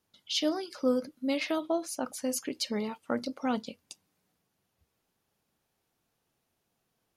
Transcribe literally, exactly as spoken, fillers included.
Should include measurable success criteria for the project.